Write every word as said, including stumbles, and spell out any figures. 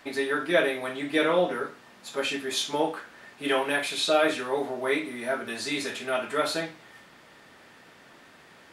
that you're getting when you get older, especially if you smoke, you don't exercise, you're overweight, or you have a disease that you're not addressing.